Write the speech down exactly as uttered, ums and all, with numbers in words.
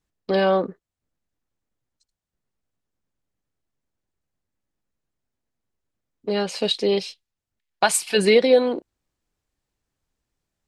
Ja, ja, das verstehe ich. Was für Serien,